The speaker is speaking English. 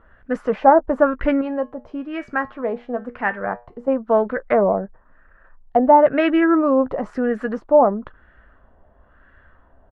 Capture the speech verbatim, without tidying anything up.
Mister Sharp is of opinion that the tedious maturation of the cataract is a vulgar error, and that it may be removed as soon as it is formed.